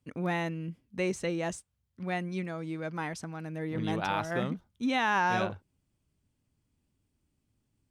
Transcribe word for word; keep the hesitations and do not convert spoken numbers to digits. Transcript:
when they say yes, when, you know, you admire someone and they're your when mentor. You ask them? Yeah. yeah.